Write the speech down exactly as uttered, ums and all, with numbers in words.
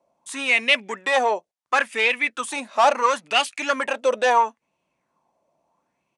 ਤੁਸੀਂ ਇੰਨੇ ਬੁੱਢੇ ਹੋ ਪਰ ਫਿਰ ਵੀ ਤੁਸੀਂ ਹਰ ਰੋਜ਼ ਦਸ ਕਿਲੋਮੀਟਰ ਤੁਰਦੇ ਹੋ।